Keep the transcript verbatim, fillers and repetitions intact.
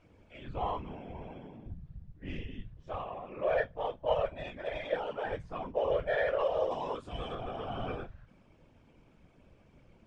avec son bonnet rose.